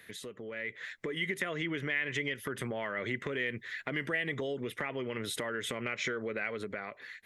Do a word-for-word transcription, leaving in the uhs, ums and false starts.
slip away, but you could tell he was managing it for tomorrow. He put in, I mean, Brandon Gold was probably one of his starters, so I'm not sure what that was about.